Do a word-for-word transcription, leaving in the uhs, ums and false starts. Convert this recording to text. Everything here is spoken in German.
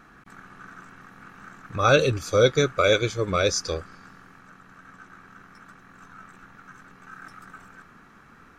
Mal in Folge bayerischer Meister.